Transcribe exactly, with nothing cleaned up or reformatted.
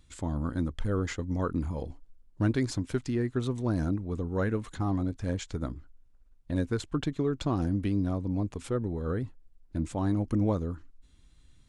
farmer in the parish of Martinhull, renting some fifty acres of land with a right of common attached to them. And at this particular time, being now the month of February and fine open weather,